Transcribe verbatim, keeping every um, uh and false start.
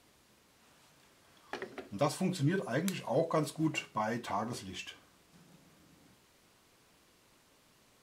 Und das funktioniert eigentlich auch ganz gut bei Tageslicht.